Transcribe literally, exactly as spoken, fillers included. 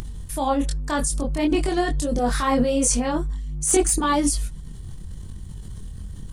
fault cuts perpendicular to the highways here, six miles